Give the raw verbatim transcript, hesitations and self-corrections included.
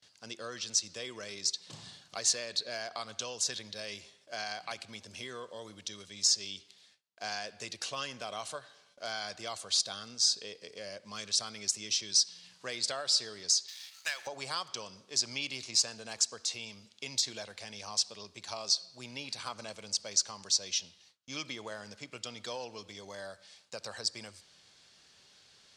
and the urgency they raised, I said uh, on a Dáil sitting day, uh, I could meet them here or we would do a V C. Uh, they declined that offer. Uh, the offer stands. Uh, my understanding is the issues raised are serious. Now, what we have done is immediately send an expert team into Letterkenny Hospital because we need to have an evidence-based conversation. You'll be aware, and the people of Donegal will be aware, that there has been a